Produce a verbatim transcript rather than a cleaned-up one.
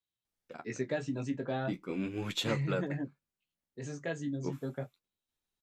Ya, Ese casino sí toca. y con mucha plata. Esos casinos sí Uf, toca.